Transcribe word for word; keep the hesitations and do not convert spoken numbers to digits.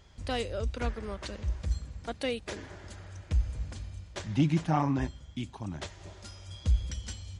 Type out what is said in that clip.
Taj program otvori. Pa to je ikona. Digitalne ikone.